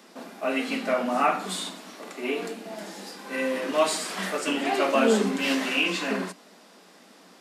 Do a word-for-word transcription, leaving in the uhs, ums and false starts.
Ali quem está o Marcos, ok? É, nós fazemos um trabalho sobre o meio ambiente, né?